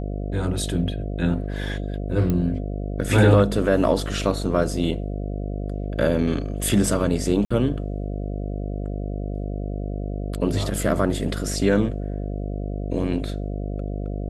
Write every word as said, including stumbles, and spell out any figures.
Ja, das stimmt. Ja. Ähm, Viele naja. Leute werden ausgeschlossen, weil sie ähm, vieles aber nicht sehen können und sich dafür einfach nicht interessieren und